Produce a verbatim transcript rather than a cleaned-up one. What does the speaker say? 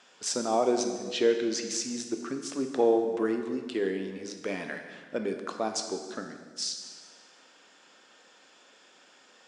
sonatas and concertos, he sees the princely Pole bravely carrying his banner amid classical currents.